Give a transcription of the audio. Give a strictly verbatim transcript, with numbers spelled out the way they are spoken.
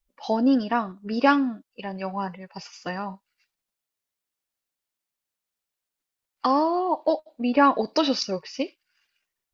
버닝이랑 밀양이란 영화를 봤었어요. 아, 어, 밀양 어떠셨어요, 혹시?